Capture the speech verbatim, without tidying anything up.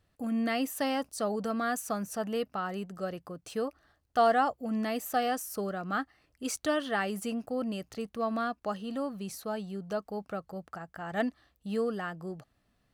उन्नाइस सय चौधमा संसदले पारित गरेको थियो तर उन्नाइस सय सोह्रमा इस्टर राइजिङको नेतृत्वमा पहिलो विश्वयुद्धको प्रकोपका कारण यो लागु भयो।